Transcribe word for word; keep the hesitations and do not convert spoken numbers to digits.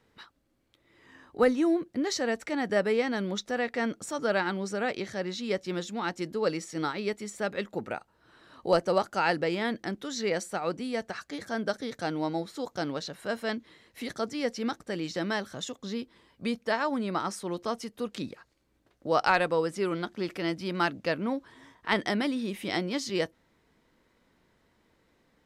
واليوم نشرت كندا بيانا مشتركا صدر عن وزراء خارجية مجموعة الدول الصناعية السبع الكبرى، وتوقع البيان أن تجري السعودية تحقيقا دقيقا وموثوقا وشفافا في قضية مقتل جمال خاشقجي بالتعاون مع السلطات التركية. وأعرب وزير النقل الكندي مارك غارنو عن أمله في أن يجري